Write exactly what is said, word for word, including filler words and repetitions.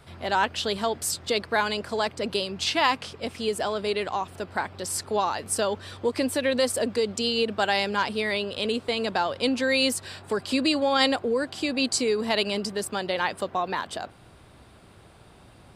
It actually helps Jake Browning collect a game check if he is elevated off the practice squad. So we'll consider this a good deed, but I am not hearing anything about injuries for Q B one or Q B two heading into this Monday Night Football matchup.